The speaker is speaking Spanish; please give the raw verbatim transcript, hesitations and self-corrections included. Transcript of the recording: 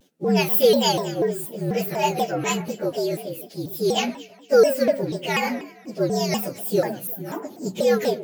una escena, un restaurante romántico que ellos quisieran, todo eso lo publicaban y ponían las opciones, ¿no? Y creo que